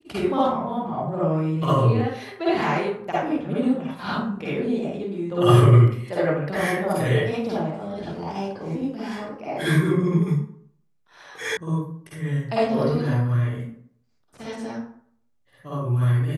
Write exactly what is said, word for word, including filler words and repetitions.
Kiểu, mơ mộng, mơ mộng rồi này kia Ừ. á. Với lại đặc biệt là mấy đứa mà không, kiểu như vậy, giống như tui. Ừ, Xong rồi mình coi đó mà mình cảm thiệt. giác trời ơi, thật là an ủi biết bao cả. Ô kê. Ê, nhưng mà Ủa, tui nhưng mà ngoài sao, sao? ừ, ngoài mấy